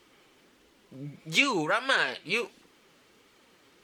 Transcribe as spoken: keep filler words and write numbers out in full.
You, Rahmat, you